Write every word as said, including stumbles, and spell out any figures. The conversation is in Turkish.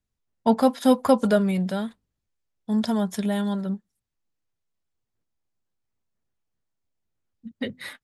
O kapı Topkapı'da mıydı? Onu tam hatırlayamadım.